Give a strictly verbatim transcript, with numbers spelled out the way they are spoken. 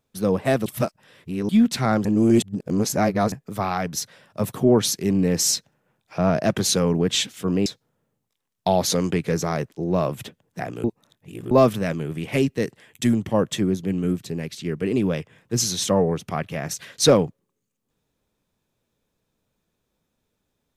though have a few times and I got vibes, of course, in this uh, episode, which for me is awesome because I loved that movie. Loved that movie. Hate that Dune Part two has been moved to next year. But anyway, this is a Star Wars podcast. So,